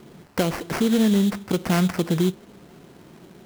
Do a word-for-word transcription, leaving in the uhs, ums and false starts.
dass siebenundneunzig Prozent der Leute